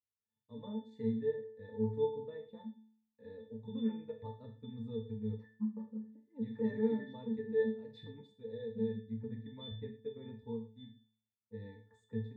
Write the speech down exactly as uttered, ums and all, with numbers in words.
Ama şeyde e, ortaokuldayken e, okulun önünde patlattığımızı hatırlıyorum. Yakındaki bir Terör. markete açılmıştı. Evet, evet. Yakındaki markette böyle torpil e, kız